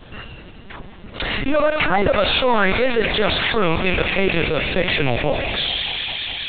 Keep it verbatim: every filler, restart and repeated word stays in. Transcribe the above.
You know, that kind of a story isn't just true in the pages of fictional books.